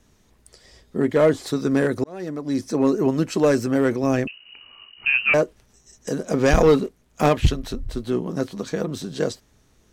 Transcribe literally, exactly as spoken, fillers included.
In regards to the Meraglayim, at least, it will, it will neutralize the Meraglayim. That's a valid option to, to do, and that's what the Chayyim suggests.